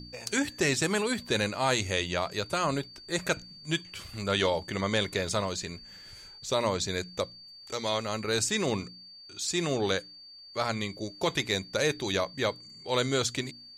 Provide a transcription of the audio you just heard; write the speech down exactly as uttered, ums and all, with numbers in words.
Yhteisiä, meillä on yhteinen aihe ja, ja tämä on nyt ehkä nyt, no joo, kyllä mä melkein sanoisin, sanoisin että tämä on Andre sinun, sinulle vähän niin kuin kotikenttäetu ja, ja olen myöskin